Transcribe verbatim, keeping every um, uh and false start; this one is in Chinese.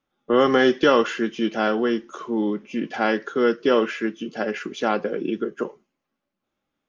峨眉吊石苣苔为苦苣苔科吊石苣苔属下的一个种。